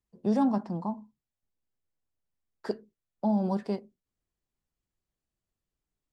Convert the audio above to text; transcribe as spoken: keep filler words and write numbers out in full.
유령 같은 거? 그, 어, 뭐 이렇게